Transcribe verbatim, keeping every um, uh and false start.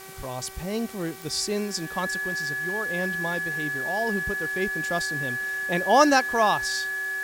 the cross, paying for the sins and consequences of your and my behavior, all who put their faith and trust in him. And on that cross,